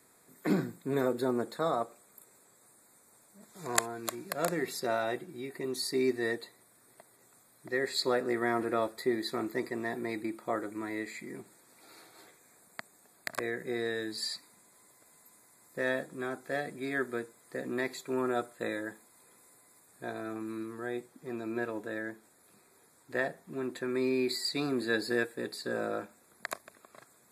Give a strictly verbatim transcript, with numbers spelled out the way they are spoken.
nubs on the top. On the other side, you can see that they're slightly rounded off too, so I'm thinking that may be part of my issue. There is that, not that gear, but that next one up there, um, right in the middle there. That one to me seems as if it's a